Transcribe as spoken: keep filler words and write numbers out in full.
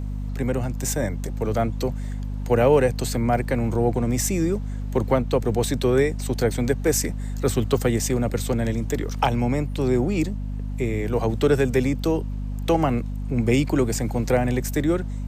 primeros antecedentes. Por lo tanto, por ahora esto se enmarca en un robo con homicidio, por cuanto a propósito de sustracción de especies resultó fallecida una persona en el interior. Al momento de huir, eh, los autores del delito toman un vehículo que se encontraba en el exterior